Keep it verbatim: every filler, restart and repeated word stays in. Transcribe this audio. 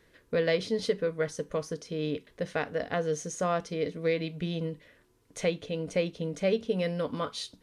relationship of reciprocity, the fact that as a society it's really been taking, taking, taking and not much